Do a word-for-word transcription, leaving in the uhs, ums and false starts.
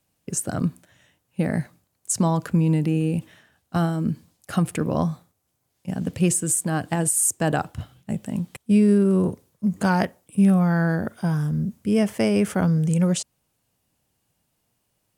use them here. Small community, um, comfortable. Yeah, the pace is not as sped up, I think. You got your um, B F A from the University